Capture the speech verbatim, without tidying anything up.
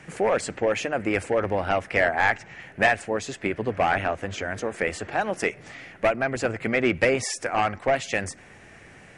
force a portion of the Affordable Health Care Act that forces people to buy health insurance or face a penalty. But members of the committee, based on questions